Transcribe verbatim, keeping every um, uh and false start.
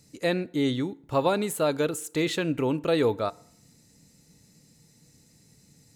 N A you Bhavanisagar station drone ಪ್ರಯೋಗ